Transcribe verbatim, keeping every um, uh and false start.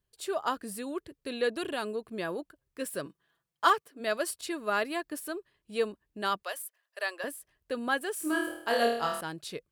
چھُ اکھ زیوٗٹھ تہٕ لیٛۆدُر رنٛگُک مٮ۪وُک قٕسم اتھ مٮ۪وَس چھِ واریاہ قٕسم یم ناپس، رنٛگس تہٕ مزس منٛز الگ آسان چھِ ۔